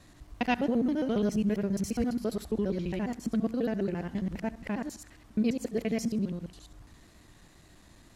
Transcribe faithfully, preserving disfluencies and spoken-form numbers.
Acabando les intervencions dels col·legiats, no podrà durar, en cap cas, més de tres minuts.